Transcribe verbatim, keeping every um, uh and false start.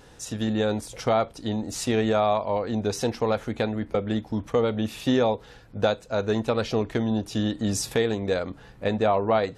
Civilians trapped in Syria or in the Central African Republic will probably feel that uh, the international community is failing them, and they are right.